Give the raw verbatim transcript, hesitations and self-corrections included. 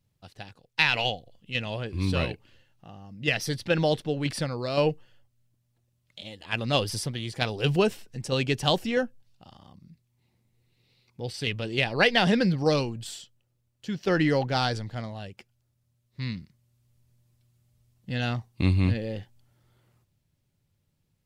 left tackle at all, you know. So, right. um, yes, it's been multiple weeks in a row. And I don't know, is this something he's got to live with until he gets healthier? Um, we'll see. But, yeah, right now, him and Rhodes, two thirty-year-old guys, I'm kind of like, hmm. You know? Mm-hmm. Yeah.